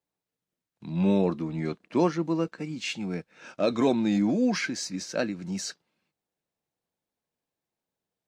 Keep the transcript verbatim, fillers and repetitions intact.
Морда у нее тоже была коричневая, огромные уши свисали вниз.